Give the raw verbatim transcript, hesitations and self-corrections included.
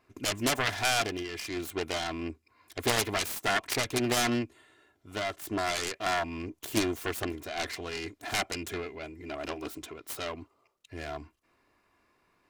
I've never had any issues with them. I feel like if I stop checking them, that's my um, cue for something to actually happen to it when, you know, I don't listen to it. So, yeah.